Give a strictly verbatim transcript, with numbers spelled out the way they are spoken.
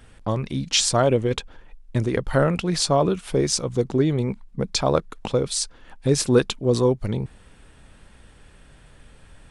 on each side of it, in the apparently solid face of the gleaming metallic cliffs, a slit was opening.